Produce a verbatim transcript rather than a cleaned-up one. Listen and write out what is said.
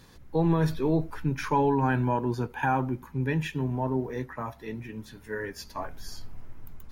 Almost all control line models are powered with conventional model aircraft engines of various types.